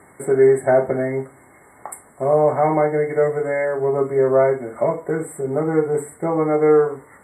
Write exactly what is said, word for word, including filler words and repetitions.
is happening. Oh, how am I going to get over there? Will there be a ride? Oh, there's another, there's still another